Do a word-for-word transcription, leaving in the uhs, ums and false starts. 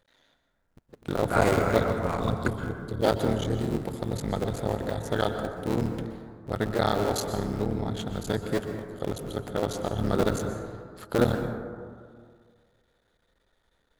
الأزهر بقى منطقي، طلعت من الجري وبخلص المدرسة وأرجع أتفرج على الكرتون وأرجع وأصحى من النوم عشان أذاكر، أخلص مذاكرة وأصحى أروح المدرسة في كده.